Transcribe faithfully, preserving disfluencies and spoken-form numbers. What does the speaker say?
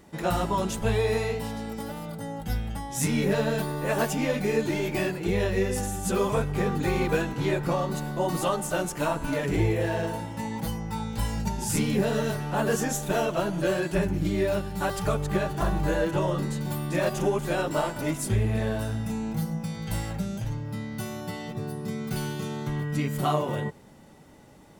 Grabon spricht, siehe, er hat hier gelegen, er ist zurück im Leben, ihr kommt umsonst ans Grab hierher. Siehe, alles ist verwandelt, denn hier hat Gott gehandelt und der Tod vermag nichts mehr. Die Frauen